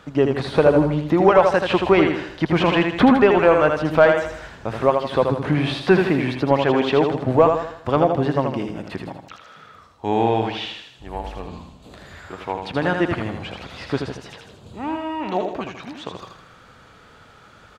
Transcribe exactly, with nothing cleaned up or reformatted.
game, que ce soit la mobilité ou alors cette Shockwave qui peut changer tout le déroulé en un teamfight. Il va falloir qu'il soit un peu plus stuffé justement Xiao et Xiao pour pouvoir vraiment peser dans le game actuellement. Oh oui, il va falloir... Tu m'as l'air déprimé mon cher, qu'est-ce que se passe-t-il? mmh, Non, pas du tout, ça va.